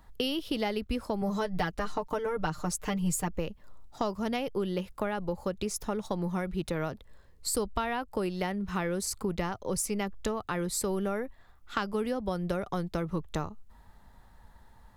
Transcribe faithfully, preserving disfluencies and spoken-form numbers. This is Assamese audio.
এই শিলালিপিসমূহত দাতাসকলৰ বাসস্থান হিচাপে সঘনাই উল্লেখ কৰা বসতিস্থলসমূহৰ ভিতৰত সোপাৰা, কল্যাণ, ভাৰুচ, কুদা, অচিনাক্ত আৰু চৌলৰ সাগৰীয় বন্দৰ অন্তৰ্ভুক্ত।